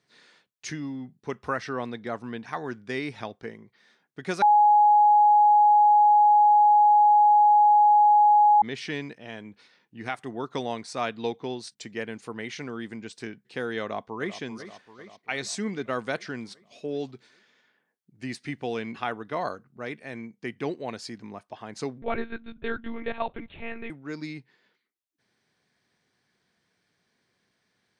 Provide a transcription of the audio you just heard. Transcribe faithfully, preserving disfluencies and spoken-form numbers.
to put pressure on the government? How are they helping? Because I mission and you have to work alongside locals to get information or even just to carry out operations. I assume that our veterans hold these people in high regard, right? And they don't want to see them left behind. So what is it that they're doing to help, and can they really